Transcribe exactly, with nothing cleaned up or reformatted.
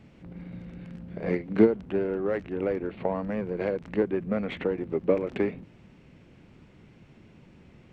a good uh, regulator for me that had good administrative ability.